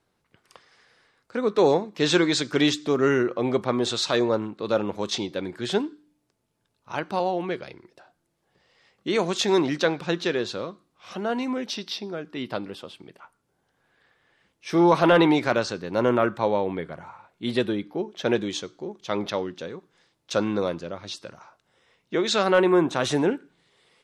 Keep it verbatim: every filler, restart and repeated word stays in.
그리고 또 계시록에서 그리스도를 언급하면서 사용한 또 다른 호칭이 있다면 그것은 알파와 오메가입니다. 이 호칭은 일 장 팔 절에서 하나님을 지칭할 때 이 단어를 썼습니다. 주 하나님이 가라사대 나는 알파와 오메가라. 이제도 있고 전에도 있었고 장차 올 자요 전능한 자라 하시더라. 여기서 하나님은 자신을